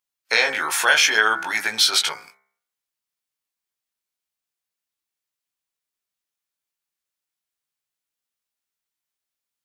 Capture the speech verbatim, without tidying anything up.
and your fresh air breathing system.